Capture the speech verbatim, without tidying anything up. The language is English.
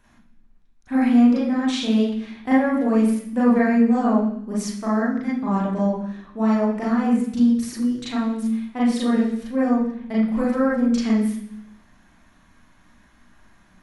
Her hand did not shake, and her voice, though very low, was firm and audible, while Guy's deep, sweet tones had a sort of thrill and quiver of intense